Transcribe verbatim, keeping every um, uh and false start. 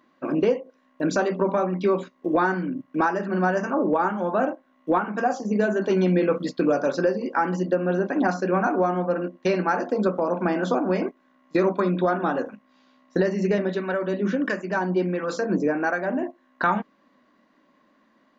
እንዴት ለምሳሌ probability of one ማለት ምን ማለት ነው one over one plus እዚህ ጋር nine የሚለው distilled water ስለዚህ አንድ ሲደመር nine ten ይሆናል one over ten ማለት ten to the power of minus one ወይም zero point one ማለት ነው ስለዚህ እዚህ ጋር የመጀመሪያው dilution ከዚህ ጋር አንድ የሚል ወሰን እዚህ ጋር እናረጋለን ካሁን